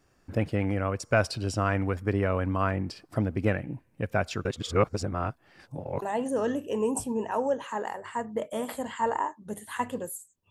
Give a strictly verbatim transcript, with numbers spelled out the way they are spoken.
thinking, you know, it's best to design with video in mind from the beginning if that's your business. انا عايزه اقول لك ان انت من اول حلقه لحد اخر حلقه بتضحكي بس